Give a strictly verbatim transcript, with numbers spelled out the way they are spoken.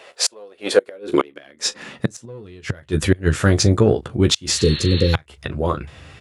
Slowly he took out his money bags, and slowly attracted three hundred francs in gold, which he staked in the back and won.